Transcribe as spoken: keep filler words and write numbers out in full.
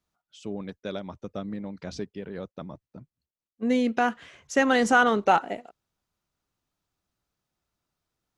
suunnittelematta tai minun käsikirjoittamatta. Niinpä, semmoinen sanonta